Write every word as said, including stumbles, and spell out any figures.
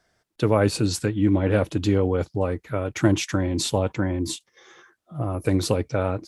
devices that you might have to deal with, like uh, trench drains, slot drains, uh, things like that.